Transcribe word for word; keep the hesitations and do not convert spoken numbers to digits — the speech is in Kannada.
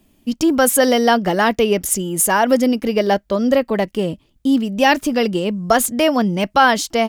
ಸಿಟಿ ಬಸ್ಸಲ್ಲೆಲ್ಲ ಗಲಾಟೆ ಎಬ್ಸಿ ಸಾರ್ವಜನಿಕ್ರಿಗೆಲ್ಲ ತೊಂದ್ರೆ ಕೊಡಕ್ಕೆ ಈ ವಿದ್ಯಾರ್ಥಿಗಳ್ಗೆ ಬಸ್ ಡೇ ಒಂದ್ ನೆಪ ಅಷ್ಟೇ.